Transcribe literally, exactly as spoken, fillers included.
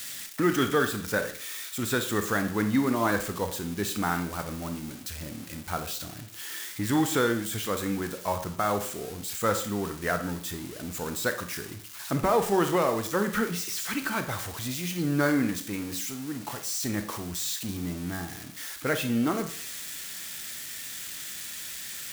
Luodro is very sympathetic. Sort of says to a friend, when you and I are forgotten, this man will have a monument to him in Palestine. He's also socialising with Arthur Balfour, who's the First Lord of the Admiralty and Foreign Secretary. And Balfour as well is very... Pro- he's, he's a funny guy, Balfour, because he's usually known as being this really quite cynical, scheming man. But actually none of...